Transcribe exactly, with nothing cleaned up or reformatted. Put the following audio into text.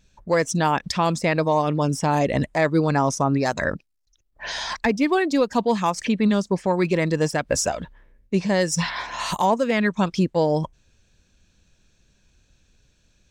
where it's not Tom Sandoval on one side and everyone else on the other. I did want to do a couple housekeeping notes before we get into this episode, because all the Vanderpump people